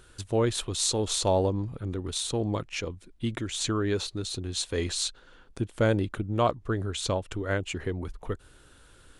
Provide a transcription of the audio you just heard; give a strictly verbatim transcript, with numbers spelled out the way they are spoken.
His voice was so solemn, and there was so much of eager seriousness in his face, that Fanny could not bring herself to answer him with quick.